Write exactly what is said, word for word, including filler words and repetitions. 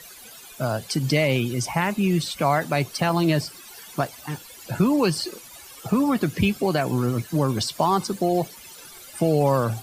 uh, today is have you start by telling us, like, who was, who were the people that were were responsible for